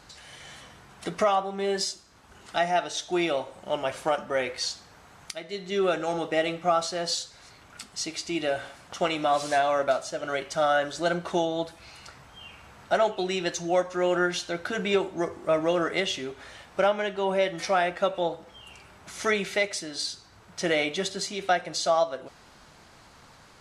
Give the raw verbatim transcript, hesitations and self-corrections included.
The problem is I have a squeal on my front brakes. I did do a normal bedding process, sixty to twenty miles an hour about seven or eight times, let them cooled. I don't believe it's warped rotors. There could be a, a rotor issue, but I'm going to go ahead and try a couple free fixes today just to see if I can solve it.